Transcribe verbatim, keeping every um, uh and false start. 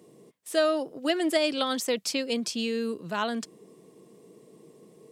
So Women's Aid launched their To Into You Valentine